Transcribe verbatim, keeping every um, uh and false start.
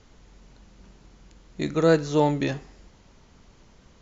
играть зомби